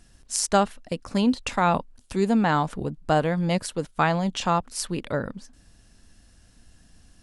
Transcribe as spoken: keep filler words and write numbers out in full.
Stuff a cleaned trout through the mouth with butter mixed with finely chopped sweet herbs.